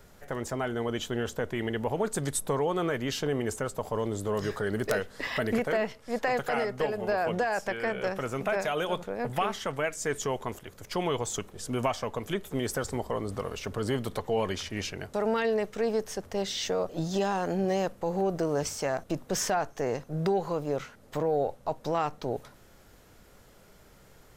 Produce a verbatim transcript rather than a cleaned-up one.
Національного медичного університету імені Богомольця відсторонена рішення Міністерства охорони здоров'я України. Вітаю, пані Катерино. Вітаю, пане Віталій. Да, да, така да, презентація, да, але от добре, ваша версія цього конфлікту. В чому його сутність? Вашого конфлікту з Міністерством охорони здоров'я, що призвів до такого рішення? Формальний привід – це те, що я не погодилася підписати договір про оплату